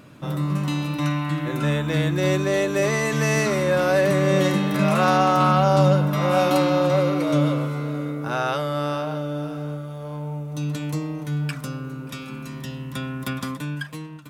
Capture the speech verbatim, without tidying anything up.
ले ले ले ले ले ले आए आ आ